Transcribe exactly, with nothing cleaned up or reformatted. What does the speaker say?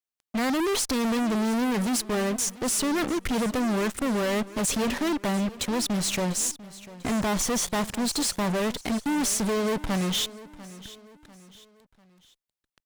Not understanding the meaning of these words, the servant repeated them word for word as he had heard them to his mistress, and thus his theft was discovered, and he was severely punished.